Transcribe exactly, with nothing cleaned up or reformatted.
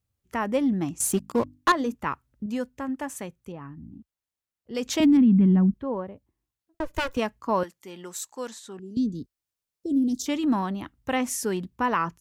del Messico all'età di ottantasette anni. Le ceneri dell'autore sono state accolte lo scorso lunedì con una cerimonia presso il Palazzo